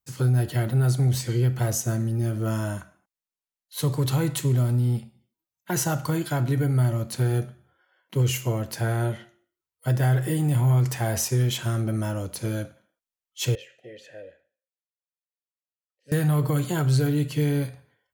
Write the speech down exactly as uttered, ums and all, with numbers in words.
استفاده نکردن از موسیقی پس زمینه و سکوت‌های طولانی از سبک‌های قبلی به مراتب دشوارتر و در عین حال تأثیرش هم به مراتب چشمگیرتره. ذهن آگاهی ابزاریه که